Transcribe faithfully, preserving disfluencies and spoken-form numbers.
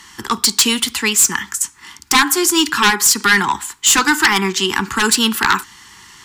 with up to two to three snacks. Dancers need carbs to burn off, sugar for energy and protein for after.